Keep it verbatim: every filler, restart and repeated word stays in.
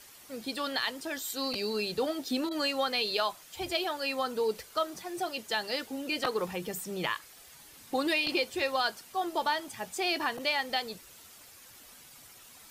기존 안철수, 유의동, 김웅 의원에 이어 최재형 의원도 특검 찬성 입장을 공개적으로 밝혔습니다. 본회의 개최와 특검 법안 자체에 반대한다는 입장